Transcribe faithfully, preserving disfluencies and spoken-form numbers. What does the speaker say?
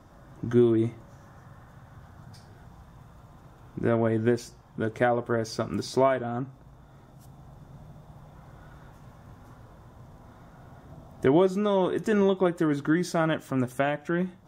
gooey. That way this the caliper has something to slide on. There was no, it didn't look like there was grease on it from the factory,